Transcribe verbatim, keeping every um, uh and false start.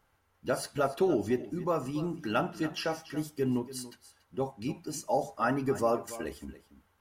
Das Plateau wird überwiegend landwirtschaftlich genutzt, doch gibt es auch einige Waldflächen.